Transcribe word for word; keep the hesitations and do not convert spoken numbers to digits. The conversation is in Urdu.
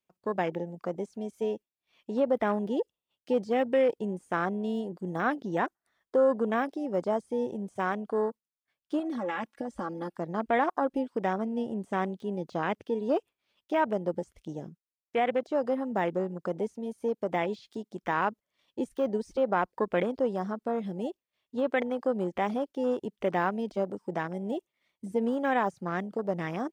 آپ کو بائبل مقدس میں سے یہ بتاؤں گی کہ جب انسان نے گناہ کیا تو گناہ کی وجہ سے انسان کو کن حالات کا سامنا کرنا پڑا، اور پھر خداوند نے انسان کی نجات کے لیے کیا بندوبست کیا۔ پیارے بچوں، اگر ہم بائبل مقدس میں سے پیدائش کی کتاب اس کے دوسرے باب کو پڑھیں تو یہاں پر ہمیں یہ پڑھنے کو ملتا ہے کہ ابتدا میں جب خداوند نے زمین اور آسمان کو بنایا